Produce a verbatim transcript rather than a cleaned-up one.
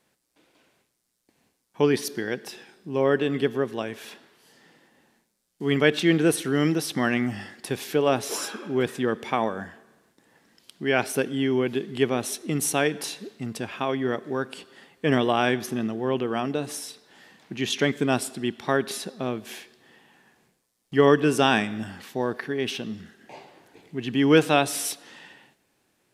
Holy Spirit, Lord and giver of life, we invite you into this room this morning to fill us with your power. We ask that you would give us insight into how you're at work in our lives and in the world around us. Would you strengthen us to be part of your design for creation? Would you be with us